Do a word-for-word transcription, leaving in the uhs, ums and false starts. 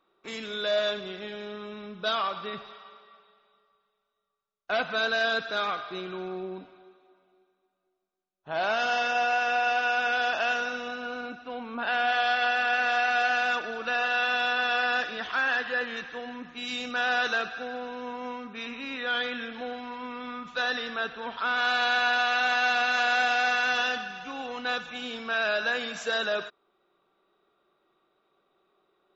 إلا من بعده أفلا تعقلون ها أنتم هؤلاء حاججتم فيما لكم به علم فلم تحاجون فيما ليس لكم